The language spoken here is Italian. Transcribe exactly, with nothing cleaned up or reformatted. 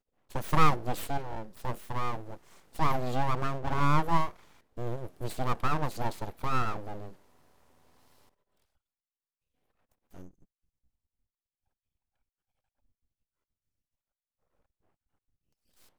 fa freddo, sì, fa freddo. Cioè, vicino a Mangrove, vicino a Paolo si deve essere caldo lì.